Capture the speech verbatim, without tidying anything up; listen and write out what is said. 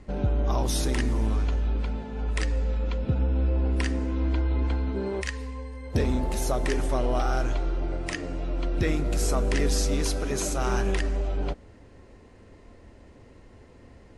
ao Senhor. Tem que saber falar, tem que saber se expressar.